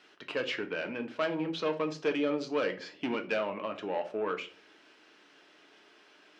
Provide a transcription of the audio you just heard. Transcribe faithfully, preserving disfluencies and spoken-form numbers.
to catch her then, and finding himself unsteady on his legs, he went down onto all fours.